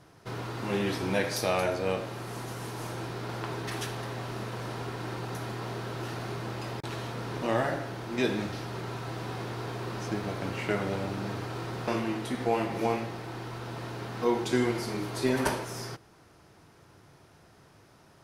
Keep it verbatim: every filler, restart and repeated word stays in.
I'm going to use the next size up. Alright, getting, let's see if I can show that on there. two point one oh two and some tenths.